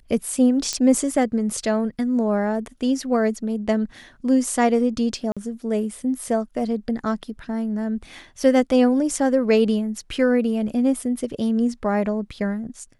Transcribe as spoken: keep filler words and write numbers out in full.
It seemed to Missus Edmonstone and Laura that these words made them lose sight of the details of lace and silk that had been occupying them, so that they only saw the radiance, purity, and innocence of Amy's bridal appearance.